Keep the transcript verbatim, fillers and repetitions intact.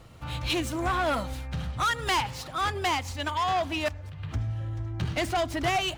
His love, unmatched, unmatched in all the earth. And so today,